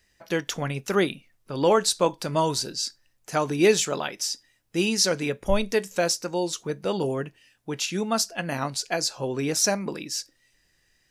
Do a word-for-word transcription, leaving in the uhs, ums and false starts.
Chapter twenty-three. The Lord spoke to Moses, "Tell the Israelites, these are the appointed festivals with the Lord, which you must announce as holy assemblies.